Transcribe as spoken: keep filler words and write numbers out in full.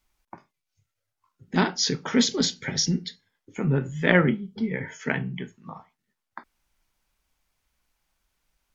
That's a Christmas present from a very dear friend of mine.